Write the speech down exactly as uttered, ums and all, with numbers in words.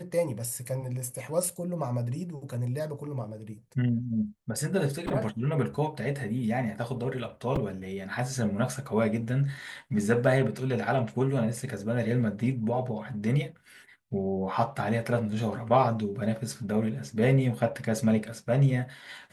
التاني، بس كان الاستحواذ كله مع مدريد وكان اللعب كله مع مدريد. مم. بس انت تفتكر بس برشلونه بالقوه بتاعتها دي يعني هتاخد دوري الابطال ولا ايه؟ انا حاسس ان المنافسه قويه جدا، بالذات بقى هي بتقول للعالم كله انا لسه كسبانه ريال مدريد بعبع الدنيا، وحط عليها ثلاث ماتشات ورا بعض، وبنافس في الدوري الاسباني، وخدت كاس ملك اسبانيا.